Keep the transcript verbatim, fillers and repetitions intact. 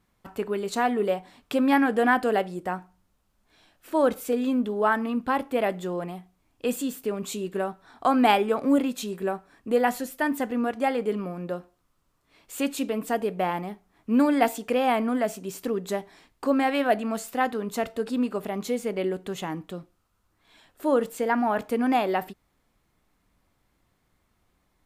quelle cellule che mi hanno donato la vita. Forse gli indù hanno in parte ragione. Esiste un ciclo, o meglio un riciclo, della sostanza primordiale del mondo. Se ci pensate bene, nulla si crea e nulla si distrugge, come aveva dimostrato un certo chimico francese dell'Ottocento. Forse la morte non è la fine